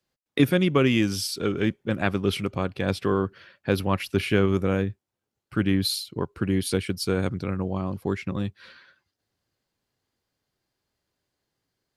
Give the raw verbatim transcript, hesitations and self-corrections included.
If anybody is a, a, an avid listener to podcast or has watched the show that I produce or produced, I should say, I haven't done it in a while, unfortunately.